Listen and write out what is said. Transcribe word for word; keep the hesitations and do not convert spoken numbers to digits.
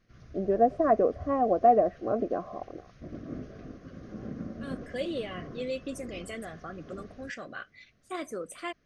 你觉得下酒菜我带点什么比较好呢？啊，可以呀，因为毕竟给人家暖房，你不能空手嘛。下酒菜